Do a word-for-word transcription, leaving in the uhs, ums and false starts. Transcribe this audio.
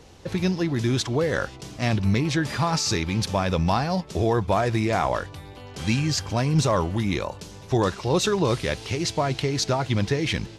significantly reduced wear, and major cost savings by the mile or by the hour. These claims are real. For a closer look at case-by-case documentation,